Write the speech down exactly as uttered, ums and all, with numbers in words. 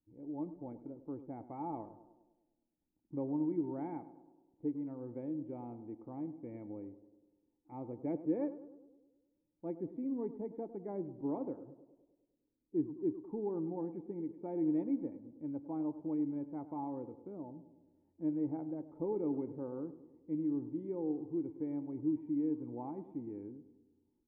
at one point for that first half hour. But when we wrapped taking our revenge on the crime family, I was like, that's it? Like the scene where he takes out the guy's brother is, is cooler and more interesting and exciting than anything in the final twenty minutes, half hour of the film. And they have that coda with her, and you reveal who the family, who she is and why she is.